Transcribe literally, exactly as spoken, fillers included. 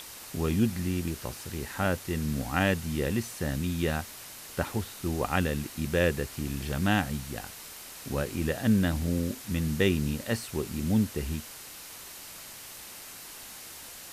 ويدلي بتصريحات معادية للسامية تحث على الإبادة الجماعية، وإلى أنه من بين أسوأ منتهك